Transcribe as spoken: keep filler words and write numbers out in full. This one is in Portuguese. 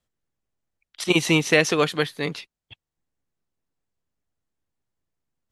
Sim, sim, C S eu gosto bastante.